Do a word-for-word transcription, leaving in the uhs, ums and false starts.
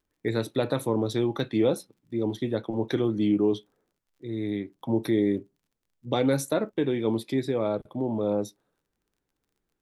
esas plataformas educativas, digamos que ya como que los libros eh, como que van a estar, pero digamos que se va a dar como más,